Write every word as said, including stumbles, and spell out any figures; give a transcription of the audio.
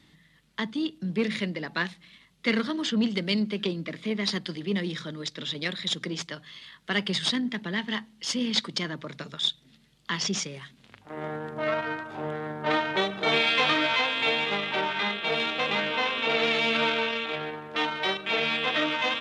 A ti, Virgen de la Paz, te rogamos humildemente que intercedas a tu divino Hijo, nuestro Señor Jesucristo, para que su santa palabra sea escuchada por todos. Así sea.